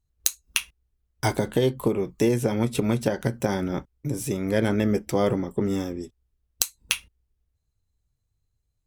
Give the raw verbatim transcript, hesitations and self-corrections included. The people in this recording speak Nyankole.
Akakaikuru teezamu kimwe kya kataano nizingana n'emitwaro makumi abiri.